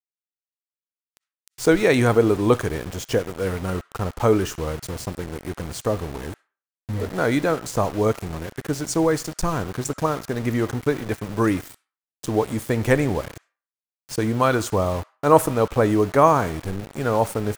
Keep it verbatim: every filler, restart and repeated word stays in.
So yeah, you have a little look at it and just check that there are no kind of Polish words or something that you're going to struggle with. Yeah. But no, you don't start working on it because it's a waste of time, because the client's going to give you a completely different brief to what you think anyway. So you might as well, and often they'll play you a guide, and you know, often if